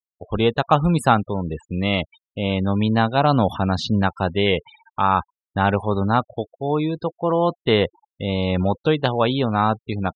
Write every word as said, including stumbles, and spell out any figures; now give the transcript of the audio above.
堀江貴文さんとのですね、えー、飲みながらのお話の中で、あ、なるほどな、こういうところって、えー、持っといた方がいいよなっていうふうな